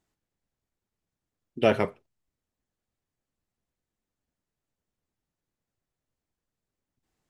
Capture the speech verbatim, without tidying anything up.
ได้ครับ